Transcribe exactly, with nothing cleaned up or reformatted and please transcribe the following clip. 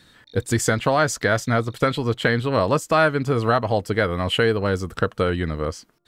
It's decentralized, scarce, and has the potential to change the world. Let's dive into this rabbit hole together, and I'll show you the ways of the crypto universe.